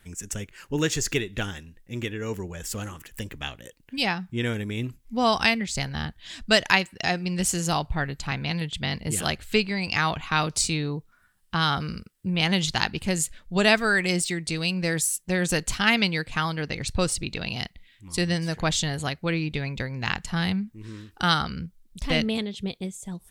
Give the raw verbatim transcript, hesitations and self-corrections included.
things. It's like, well, let's just get it done and get it over with so I don't have to think about it. Yeah. You know what I mean? Well, I understand that. But I I mean, this is all part of time management is yeah. like figuring out how to um, manage that, because whatever it is you're doing, there's there's a time in your calendar that you're supposed to be doing it. Well, so then the true. question is like, what are you doing during that time? Mm-hmm. Um, time that, management is self